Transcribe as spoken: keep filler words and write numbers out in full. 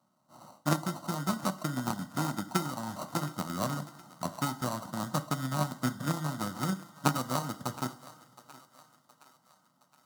La questione dell'intrattenimento decolle territorial a coopération intercommunale et bien engagée de la part des préfets.